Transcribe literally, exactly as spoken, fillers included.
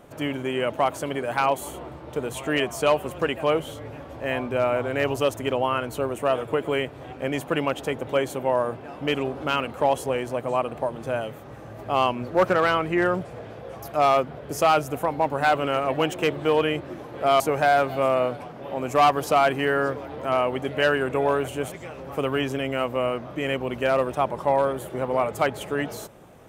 Due to the uh, proximity of the house to the street itself is pretty close, and uh, it enables us to get a line and service rather quickly, and these pretty much take the place of our middle-mounted cross lays like a lot of departments have. Um, working around here, uh, besides the front bumper having a, a winch capability, uh, also have uh, on the driver's side here, uh, we did barrier doors just for the reasoning of uh, being able to get out over top of cars. We have a lot of tight streets.